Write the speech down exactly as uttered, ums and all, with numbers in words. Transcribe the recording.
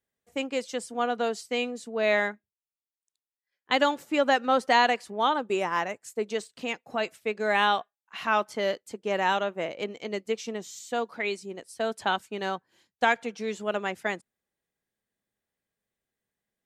I think it's just one of those things where I don't feel that most addicts want to be addicts. They just can't quite figure out how to, to get out of it. And, and addiction is so crazy and it's so tough. You know, Doctor Drew's one of my friends.